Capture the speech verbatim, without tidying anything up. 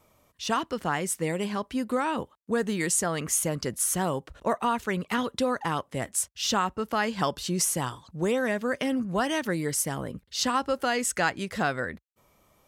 Shopify's there to help you grow. Whether you're selling scented soap or offering outdoor outfits, Shopify helps you sell. Wherever and whatever you're selling, Shopify's got you covered.